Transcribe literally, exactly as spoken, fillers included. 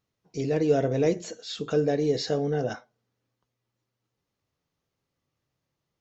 Hilario Arbelaitz sukaldari ezaguna da.